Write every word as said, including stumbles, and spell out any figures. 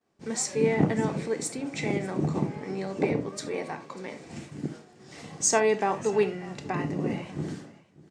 atmosphere, and hopefully steam train will come and you'll be able to hear that coming. Sorry about the wind, by the way.